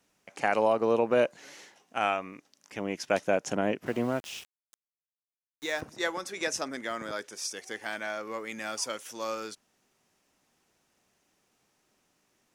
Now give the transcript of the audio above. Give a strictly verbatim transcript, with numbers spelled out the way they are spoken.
catalog a little bit. Um, can we expect that tonight pretty much? Yeah, yeah. Once we get something going, we like to stick to kind of what we know so it flows.